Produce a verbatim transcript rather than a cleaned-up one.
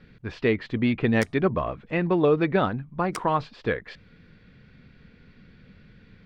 the stakes to be connected above and below the gun by cross sticks.